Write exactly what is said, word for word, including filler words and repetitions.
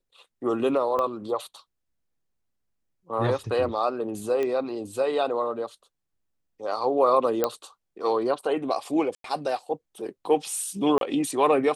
يقول لنا ورا اليافطة. ورا اليافطة يافطة ايه يا ايه؟ معلم؟ ازاي يعني؟ ازاي يعني ورا اليافطة؟ يعني هو ورا اليافطة؟ هو اليافطة ايه دي مقفولة؟ في حد هيحط كوبس نور رئيسي ورا اليافطة؟